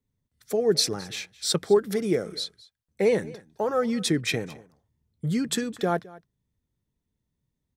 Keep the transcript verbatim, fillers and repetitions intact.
forward slash support videos, and on our YouTube channel, youtube dot